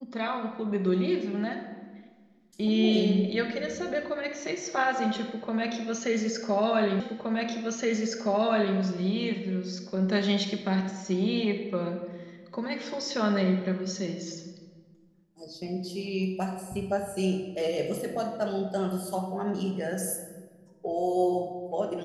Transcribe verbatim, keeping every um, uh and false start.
Encontrar um clube do livro, né? E, e eu queria saber como é que vocês fazem, tipo, como é que vocês escolhem, tipo, como é que vocês escolhem os livros, quanta gente que participa, como é que funciona aí para vocês? A gente participa assim. É, você pode estar montando só com amigas, ou pode